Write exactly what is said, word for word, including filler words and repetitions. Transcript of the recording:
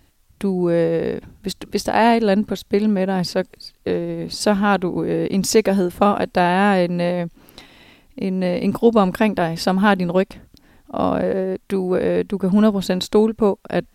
du, øh, hvis, hvis der er et eller andet på spil med dig, så, øh, så har du øh, en sikkerhed for, at der er en, øh, en, øh, en gruppe omkring dig, som har din ryg. Og øh, du, øh, du kan hundrede procent stole på, at